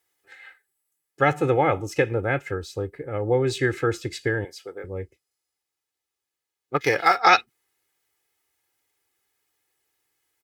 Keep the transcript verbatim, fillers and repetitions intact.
Breath of the Wild. Let's get into that first. Like, uh, what was your first experience with it? Like, Okay, I, I